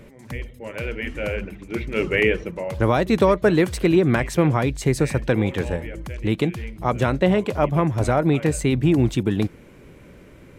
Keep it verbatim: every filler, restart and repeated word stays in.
रवायती तौर पर लिफ्ट के लिए मैक्सिमम हाइट छह सौ सत्तर मीटर है, लेकिन आप जानते हैं कि अब हम हजार मीटर से भी ऊंची बिल्डिंग